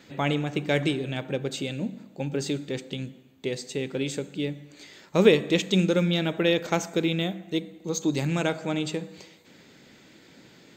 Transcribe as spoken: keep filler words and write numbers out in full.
પાણીમાંથી કાઢી અને આપણે પછી એનું કોમ્પ્રેસિવ ટેસ્ટિંગ ટેસ્ટ છે એ કરી શકીએ. હવે ટેસ્ટિંગ દરમિયાન આપણે ખાસ કરીને એક વસ્તુ ધ્યાનમાં રાખવાની છે